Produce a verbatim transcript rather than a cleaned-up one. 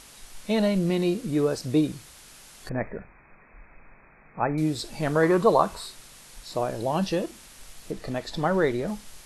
and a mini U S B connector. I use Ham Radio Deluxe, so I launch it, it connects to my radio,